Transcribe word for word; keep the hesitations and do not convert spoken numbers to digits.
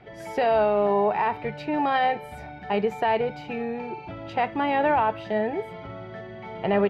So after two months, I decided to check my other options, and I would